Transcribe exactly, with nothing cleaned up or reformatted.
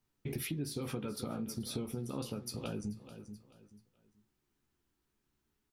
Viele Surfer dazu an, zum Surfen ins Ausland zu reisen.